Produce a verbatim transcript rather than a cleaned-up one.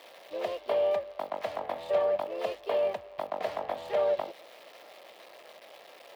шутники, шутники, шутники.